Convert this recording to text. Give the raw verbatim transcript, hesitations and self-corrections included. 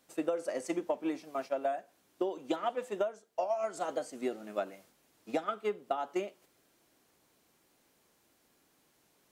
Figures ऐसे भी population माशाल्लाह है, तो यहाँ पे फिगर्स और ज्यादा सिवियर होने वाले हैं। यहाँ के बातें